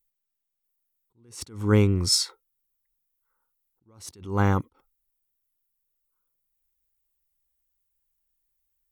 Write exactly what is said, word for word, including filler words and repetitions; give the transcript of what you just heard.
List of rings. Rusted lamp.